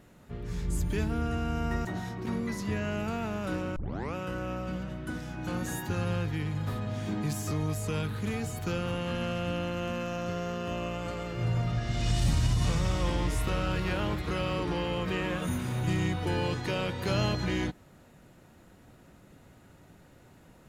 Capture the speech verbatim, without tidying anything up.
Спят друзья, оставив Иисуса Христа, а Он стоял в проломе, и пот как капли